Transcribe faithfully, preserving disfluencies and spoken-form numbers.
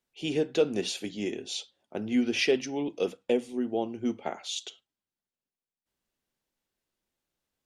He had done this for years, and knew the schedule of every one who passed.